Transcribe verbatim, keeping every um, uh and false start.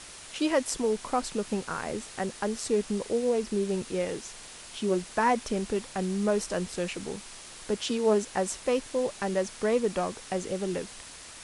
She had small cross-looking eyes and uncertain, always moving ears. She was bad-tempered and most unsociable, but she was as faithful and as brave a dog as ever lived.